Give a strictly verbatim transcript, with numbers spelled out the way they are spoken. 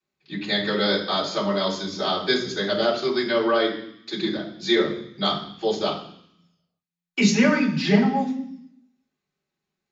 You can't go to uh, someone else's uh, business. They have absolutely no right to do that. Zero. None. Full stop. Is there a general